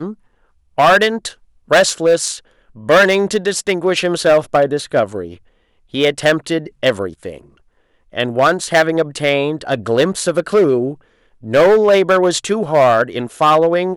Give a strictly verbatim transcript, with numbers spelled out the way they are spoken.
ardent, restless, burning to distinguish himself by discovery, he attempted everything, and once having obtained a glimpse of a clue, no labor was too hard in following